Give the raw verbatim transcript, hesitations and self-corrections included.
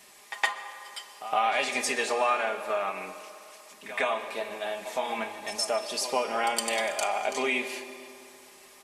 Uh, as you can see, there's a lot of um, gunk and, and foam and, and stuff just floating around in there. Uh, I believe